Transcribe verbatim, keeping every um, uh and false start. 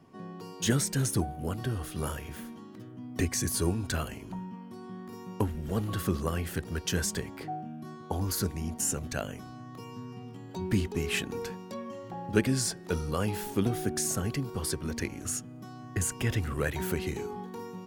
Just as the wonder of life takes its own time, a wonderful life at Majestic also needs some time. Be patient, because a life full of exciting possibilities is getting ready for you.